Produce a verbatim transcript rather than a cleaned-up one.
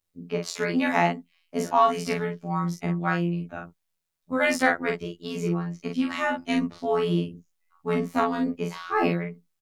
get straight in your head is all these different forms and why you need them. We're going to start with the easy ones. If you have employees, when someone is hired,